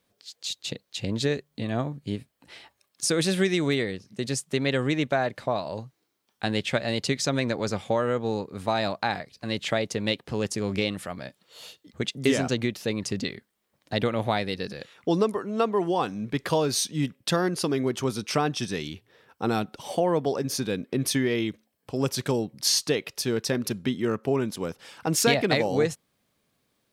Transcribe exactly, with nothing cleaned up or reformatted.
ch- change it, you know? He, so it was just really weird. They just, they made a really bad call, and they try, and they took something that was a horrible, vile act, and they tried to make political gain from it, which isn't yeah. a good thing to do. I don't know why they did it. Well, number number one, because you turned something which was a tragedy and a horrible incident into a political stick to attempt to beat your opponents with. And second yeah, of all... With-